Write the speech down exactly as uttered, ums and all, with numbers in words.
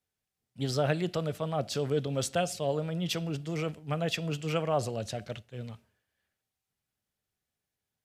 І взагалі-то не фанат цього виду мистецтва, але мені чомусь дуже, мене чомусь дуже вразила ця картина.